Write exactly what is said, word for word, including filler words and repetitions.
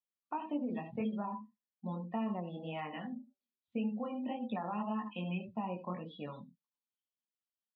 Parte de la selva montana guineana se encuentra enclavada en esta ecorregión.